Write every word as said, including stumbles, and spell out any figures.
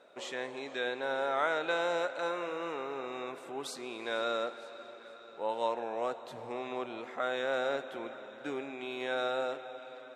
شهدنا على أنفسنا وغرتهم الحياة الدنيا